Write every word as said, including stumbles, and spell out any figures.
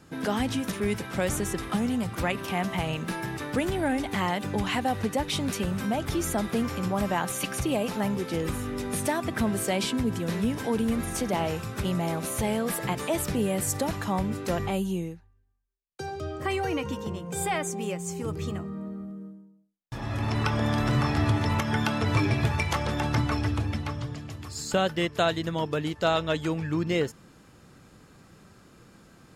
guide you through the process of owning a great campaign. Bring your own ad or have our production team make you something in one of our sixty-eight languages. Start the conversation with your new audience today. Email sales at s b s dot com dot a u. Kayo'y nakikinig sa S B S Filipino. Sa detalye ng mga balita ngayong Lunes,